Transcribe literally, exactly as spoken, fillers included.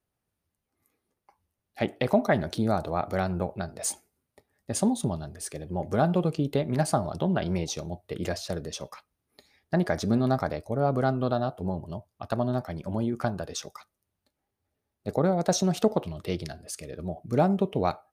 はい。え今回のキーワードはブランドなんです。で、そもそもなんですけれども、ブランドと聞いて皆さんはどんなイメージを持っていらっしゃるでしょうか？何か自分の中でこれはブランドだなと思うもの、頭の中に思い浮かんだでしょうか？で、これは私の一言の定義なんですけれども、ブランドとは